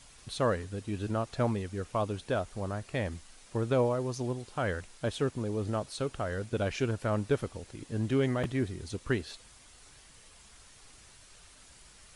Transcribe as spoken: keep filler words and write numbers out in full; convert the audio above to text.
sorry that you did not tell me of your father's death when I came, for though I was a little tired, I certainly was not so tired that I should have found difficulty in doing my duty as a priest."